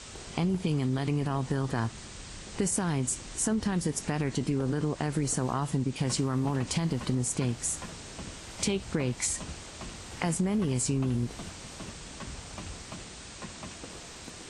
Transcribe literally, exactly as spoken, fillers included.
anything and letting it all build up. Besides, sometimes it's better to do a little every so often because you are more attentive to mistakes. Take breaks. As many as you need.